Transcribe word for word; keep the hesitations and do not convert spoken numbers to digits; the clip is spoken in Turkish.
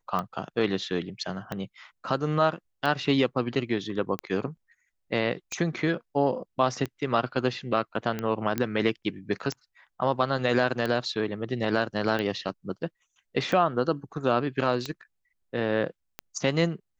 kanka. Öyle söyleyeyim sana. Hani kadınlar her şeyi yapabilir gözüyle bakıyorum. E, çünkü o bahsettiğim arkadaşım da hakikaten normalde melek gibi bir kız. Ama bana neler neler söylemedi, neler neler yaşatmadı. E şu anda da bu kız abi birazcık e, senin